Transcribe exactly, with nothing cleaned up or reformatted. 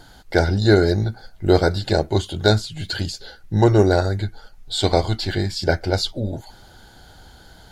car l'I E N leur a dit qu'un poste d'institutrice monolingue sera retiré si la classe ouvre.